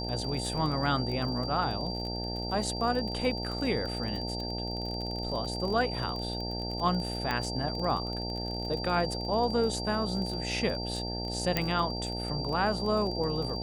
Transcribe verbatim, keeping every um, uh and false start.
As we swung around the Emerald Isle, I spotted Cape Clear for an instant, plus the lighthouse on Fastnet Rock that guides all those thousands of ships setting out from Glasgow or Liverpool.